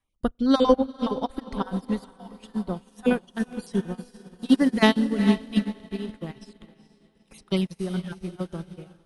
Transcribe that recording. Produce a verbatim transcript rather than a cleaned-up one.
But lo, how oftentimes misfortune doth search and pursue us, even then when we think to be at rest, exclaims the unhappy Laudonnière.